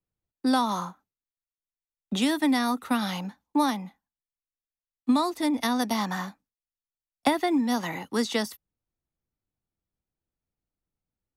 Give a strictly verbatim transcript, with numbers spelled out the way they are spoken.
Law. Juvenile crime, one. Moulton, Alabama. Evan Miller was just